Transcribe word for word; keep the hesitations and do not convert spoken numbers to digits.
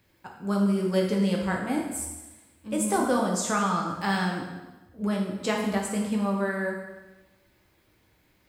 when we lived in the apartments, mm-hmm. it's still going strong. Um, when Jeff and Dustin came over